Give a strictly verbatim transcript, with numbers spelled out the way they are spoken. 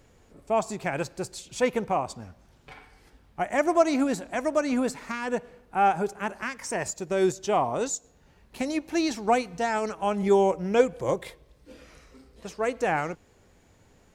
Fast as you can, just, just shake and pass now. Right, everybody who is everybody who has had uh, who's had access to those jars, can you please write down on your notebook? Just write down